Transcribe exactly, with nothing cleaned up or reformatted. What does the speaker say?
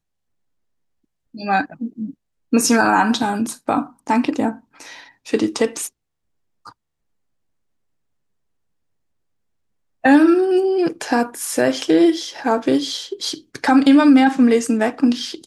Mal, muss ich mir mal anschauen. Super. Danke dir für die Tipps. Ähm, tatsächlich habe ich, ich kam immer mehr vom Lesen weg und ich